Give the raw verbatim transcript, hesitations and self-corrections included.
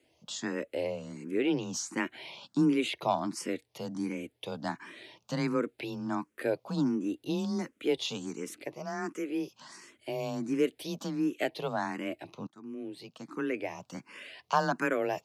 eh, violinista, English Concert diretto da Trevor Pinnock. Quindi il piacere, scatenatevi, eh, divertitevi a trovare appunto musiche collegate alla parola